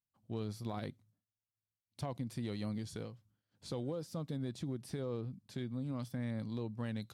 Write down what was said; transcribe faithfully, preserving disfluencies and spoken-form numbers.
was like talking to your younger self. So what's something that you would tell to, you know what I'm saying, little Brandon